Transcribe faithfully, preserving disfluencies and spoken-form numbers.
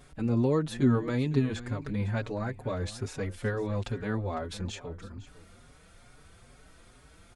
And the lords who remained in his company had likewise to say farewell to their wives and children.